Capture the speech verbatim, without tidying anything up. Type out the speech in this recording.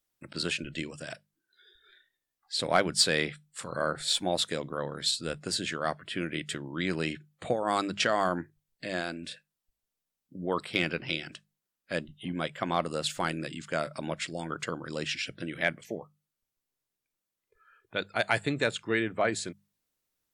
in a position to deal with that. So I would say for our small-scale growers that this is your opportunity to really pour on the charm and work hand in hand. And you might come out of this finding that you've got a much longer-term relationship than you had before. That I, I think that's great advice. And